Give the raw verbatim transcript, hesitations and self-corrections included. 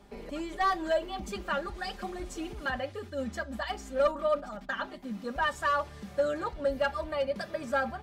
Thì ra người anh em chinh phạt lúc nãy không lên chín mà đánh từ từ chậm rãi slow roll ở tám để tìm kiếm ba sao. Từ lúc mình gặp ông này đến tận bây giờ vẫn